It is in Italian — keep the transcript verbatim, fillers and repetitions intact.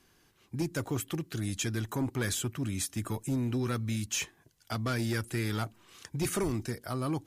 ditta costruttrice del complesso turistico Indura Beach a Baia Tela, di fronte alla località